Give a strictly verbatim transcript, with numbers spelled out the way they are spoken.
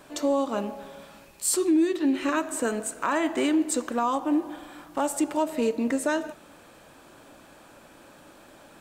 Toren, zu müden Herzens, all dem zu glauben, was die Propheten gesagt haben.